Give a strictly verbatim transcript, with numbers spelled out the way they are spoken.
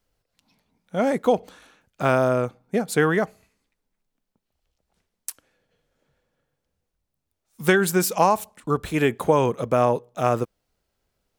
All right, cool. Uh, yeah, so here we go. There's this oft repeated quote about uh, the